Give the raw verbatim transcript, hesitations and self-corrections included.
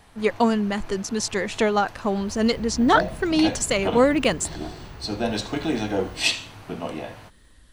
your own methods, Mister Sherlock Holmes, and it is not right. for me okay. to say a word against them. So then as quickly as I go, but not yet.